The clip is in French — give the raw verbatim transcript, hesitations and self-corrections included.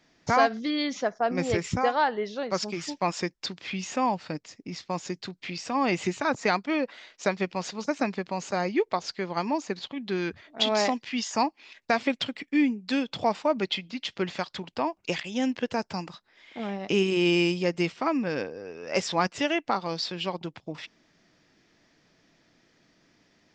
sa Pas vie, sa mais famille, c'est et ça, cetera. Les gens, ils parce s'en qu'ils se foutent. pensaient tout puissants, en fait. Ils se pensaient tout puissants, et c'est ça, c'est un peu, ça me fait penser, pour ça, ça me fait penser à You, parce que vraiment, c'est le truc de, tu te Ouais, sens puissant, tu as fait le truc une, deux, trois fois, ben, tu te dis, tu peux le faire tout le temps, et rien ne peut t'atteindre. ouais. Et il y a des femmes, euh, elles sont attirées par euh, ce genre de profil.